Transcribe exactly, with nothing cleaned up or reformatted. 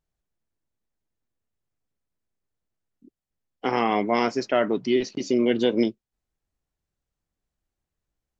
हाँ, वहां से स्टार्ट होती है इसकी सिंगर जर्नी।